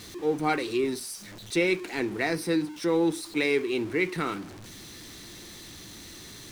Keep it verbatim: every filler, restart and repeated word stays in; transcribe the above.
over his cheek and Brazil chose Clive in return.